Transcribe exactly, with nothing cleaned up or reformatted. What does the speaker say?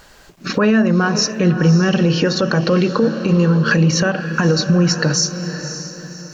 Fue además el primer religioso católico en evangelizar a los muiscas.